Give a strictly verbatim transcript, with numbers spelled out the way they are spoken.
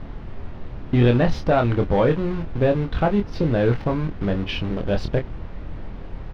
Ihre Nester an Gebäuden werden traditionell vom Menschen respektiert